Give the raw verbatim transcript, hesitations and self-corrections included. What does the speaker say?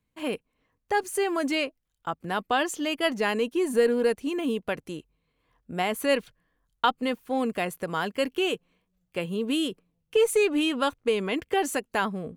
ہے تب سے مجھے اپنا پرس لے کر جانے کی ضرورت ہی نہیں پڑتی۔ میں صرف اپنے فون کا استعمال کر کے کہیں بھی کسی بھی وقت پیمنٹ کر سکتا ہوں۔